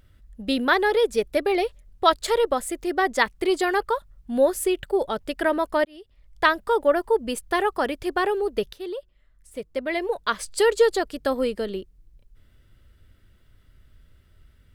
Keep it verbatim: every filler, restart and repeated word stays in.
ବିମାନରେ ଯେତେବେଳେ ପଛରେ ବସିଥିବା ଯାତ୍ରୀ ଜଣକ ମୋ ସିଟ୍‌କୁ ଅତିକ୍ରମ କରି ତାଙ୍କ ଗୋଡ଼କୁ ବିସ୍ତାର କରିଥିବାର ମୁଁ ଦେଖିଲି, ସେତେବେଳେ ମୁଁ ଆଶ୍ଚର୍ଯ୍ୟଚକିତ ହୋଇଗଲି।